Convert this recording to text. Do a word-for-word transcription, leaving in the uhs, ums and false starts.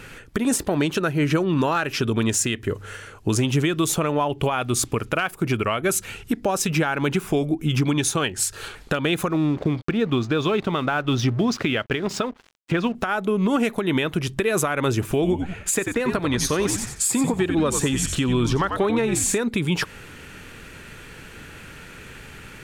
principalmente na região norte do município. Os indivíduos foram autuados por tráfico de drogas e posse de arma de fogo e de munições. Também foram cumpridos dezoito mandados de busca e apreensão, resultado no recolhimento de três armas de fogo, setenta munições, cinco vírgula seis quilos de maconha e cento e vinte